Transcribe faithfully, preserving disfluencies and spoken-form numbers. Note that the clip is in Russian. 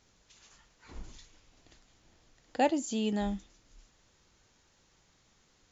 корзина